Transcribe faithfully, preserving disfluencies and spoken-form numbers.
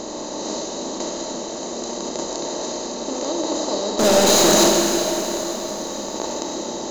Много холодного.